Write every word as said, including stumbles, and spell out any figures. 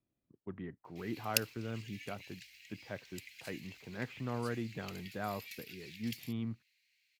would be a great hire for them. He's got the, the Texas Titans connection already down in Dallas, the A A U team.